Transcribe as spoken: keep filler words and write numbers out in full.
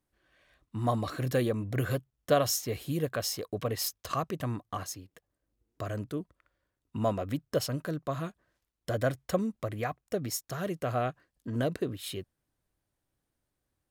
मम हृदयं बृहत्तरस्य हीरकस्य उपरि स्थापितम् आसीत्, परन्तु मम वित्तसंकल्पः तदर्थं पर्याप्तविस्तारितः न भविष्यत्।